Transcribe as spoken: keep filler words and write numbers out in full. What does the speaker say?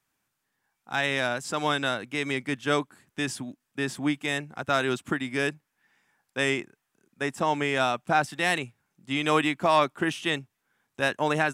I uh, someone uh, gave me a good joke this this weekend. I thought it was pretty good. They they told me, uh, Pastor Danny, do you know what you call a Christian that only has